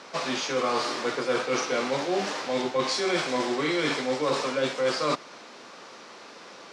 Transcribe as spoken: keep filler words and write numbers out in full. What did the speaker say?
Еще раз доказать то, что я могу. Могу боксировать, могу выиграть и могу оставлять пояса.